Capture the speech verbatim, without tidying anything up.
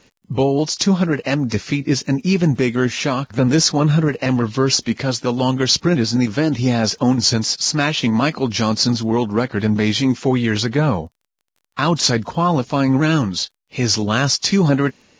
Bolt's two hundred meter defeat is an even bigger shock than this one hundred meter reverse because the longer sprint is an event he has owned since smashing Michael Johnson's world record in Beijing four years ago. Outside qualifying rounds, his last two hundred